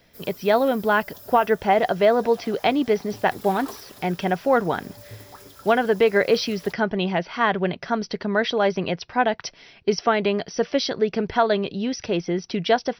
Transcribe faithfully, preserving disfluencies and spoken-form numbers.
It's yellow and black quadruped available to any business that wants and can afford one. One of the bigger issues the company has had when it comes to commercializing its product is finding sufficiently compelling use cases to justify